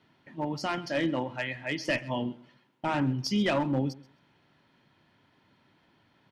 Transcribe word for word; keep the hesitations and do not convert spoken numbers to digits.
澳山仔路係喺石澳，但唔知有冇